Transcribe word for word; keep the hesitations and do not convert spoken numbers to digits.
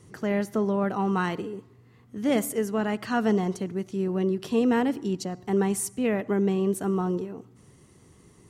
declares the Lord Almighty. This is what I covenanted with you when you came out of Egypt, and my spirit remains among you.